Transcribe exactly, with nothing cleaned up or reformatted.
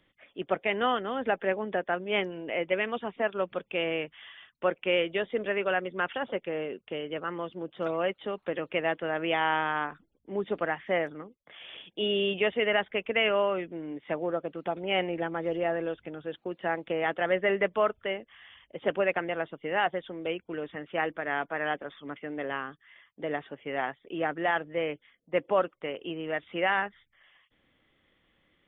¿Y por qué no, no? Es la pregunta también. Eh, debemos hacerlo porque porque yo siempre digo la misma frase, que, que llevamos mucho hecho, pero queda todavía mucho por hacer, ¿no? Y yo soy de las que creo, seguro que tú también y la mayoría de los que nos escuchan, que a través del deporte se puede cambiar la sociedad. Es un vehículo esencial para, para la transformación de la, de la sociedad. Y hablar de deporte y diversidad